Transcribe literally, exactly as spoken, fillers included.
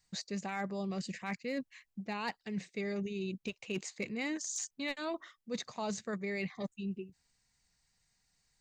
most desirable and most attractive, that unfairly dictates fitness, you know, which calls for very unhealthy engagement.